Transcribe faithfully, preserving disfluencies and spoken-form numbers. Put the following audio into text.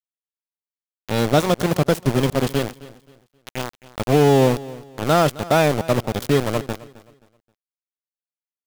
ואז הם מתחילים לחפש כיוונים חדשים. עברו שנה, שנתיים, אותם חודשים, עולם